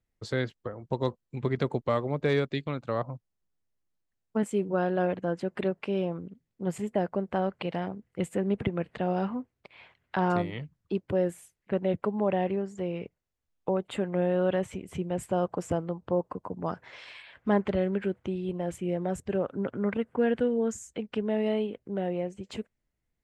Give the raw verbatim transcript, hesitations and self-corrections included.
Entonces, pues un poco, un poquito ocupado. ¿Cómo te ha ido a ti con el trabajo? Pues igual, la verdad, yo creo que, mm, no sé si te había contado que era, este es mi primer trabajo, am, Sí. y pues tener como horarios de ocho o nueve horas sí, sí me ha estado costando un poco como a mantener mis rutinas y demás, pero no, no recuerdo vos en qué me había, di- me habías dicho